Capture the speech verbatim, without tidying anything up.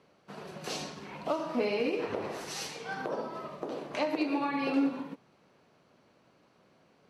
Okay. Every morning